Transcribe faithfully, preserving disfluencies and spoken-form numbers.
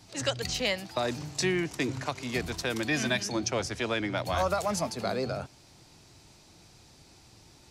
He's got the chin. I do think Cocky Yet Determined is mm-hmm. an excellent choice if you're leaning that way. Oh, that one's not too bad either.